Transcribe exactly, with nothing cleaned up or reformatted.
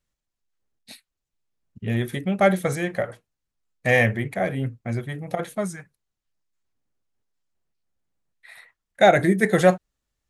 E aí eu fiquei com vontade de fazer, cara. É, bem carinho, mas eu fiquei com vontade de fazer. Cara, acredita que eu já